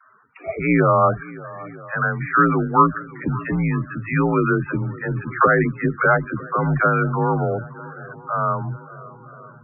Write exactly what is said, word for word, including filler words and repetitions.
he, uh, and I'm sure the work continues to deal with this and, and to try to get back to some kind of normal. Um,